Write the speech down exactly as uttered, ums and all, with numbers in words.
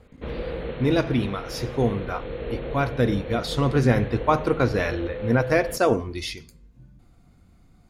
Nella prima, seconda e quarta riga sono presenti quattro caselle, nella terza undici.